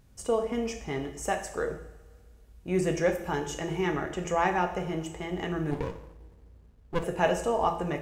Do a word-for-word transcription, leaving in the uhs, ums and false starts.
Crystal hinge pin set screw. Use a drift punch and hammer to drive out the hinge pin and remove it. Lift the pedestal off the mixer.